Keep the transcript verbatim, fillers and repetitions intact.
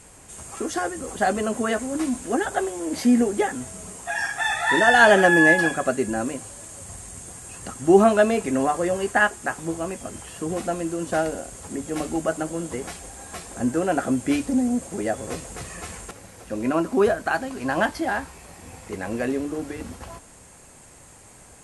So sabi ko, sabi ng kuya ko, wala kaming silo dyan. Pinaalala namin ngayon yung kapatid namin. Takbuhan kami, kinuha ko yung itak, takbo kami. Pag suhot namin doon sa medyo magubat ng kunti, andun na, nakambito na yung kuya ko. Yung ginawa ng kuya, tatay ko, inangat siya. Tinanggal yung lubid.